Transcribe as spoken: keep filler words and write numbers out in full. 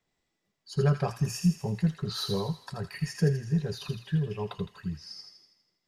Cela participe en quelque sorte à cristalliser la structure de l'entreprise.